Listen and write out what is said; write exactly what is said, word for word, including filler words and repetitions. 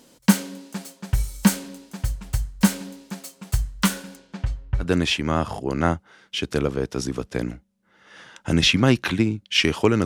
עד הנשימה האחרונה שתלווה את עזיבתנו. הנשימה היא כלי שיכול לנקות